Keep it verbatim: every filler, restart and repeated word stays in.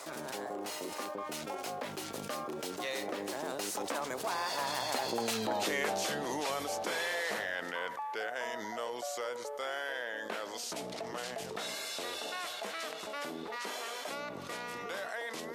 Yeah, so tell me why. Can't you understand that there ain't no such thing as a Superman?